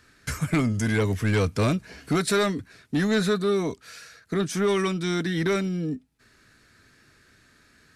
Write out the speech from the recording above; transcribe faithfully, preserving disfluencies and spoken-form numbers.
언론들이라고 불렸던 그것처럼 미국에서도 그런 주요 언론들이 이런